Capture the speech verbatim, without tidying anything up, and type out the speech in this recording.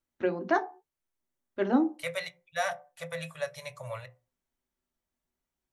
¿Pregunta? ¿Perdón? ¿Qué película qué película tiene como le